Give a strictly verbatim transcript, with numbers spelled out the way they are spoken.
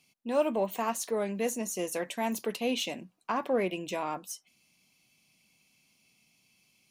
Notable fast-growing businesses are transportation, operating jobs,